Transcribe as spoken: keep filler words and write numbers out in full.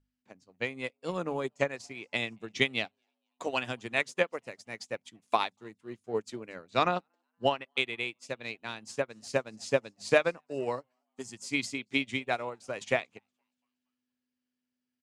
Pennsylvania, Illinois, Tennessee, and Virginia. Call one eight hundred next step or text next step to five three three four two in Arizona, one eight eight eight, seven eight nine, seven seven seven seven, or visit c c p g dot org slash chat.